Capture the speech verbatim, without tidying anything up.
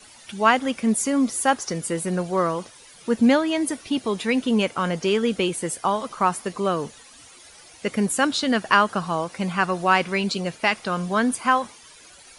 widely consumed substances in the world, with millions of people drinking it on a daily basis all across the globe. The consumption of alcohol can have a wide-ranging effect on one's health.